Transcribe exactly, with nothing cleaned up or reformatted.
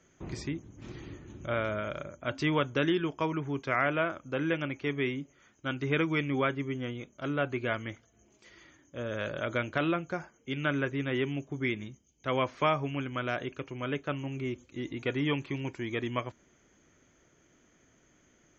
kisi uh, ati wa dalilu qawluhu ta'ala dalile ngani kebe nanti heragwenni wajibi nyai Allah digame uh, agan kallanka innal ladhina yemmu kubini tawaffahumul malaikatu malakan nungi igadi yonki ngutu igadi maka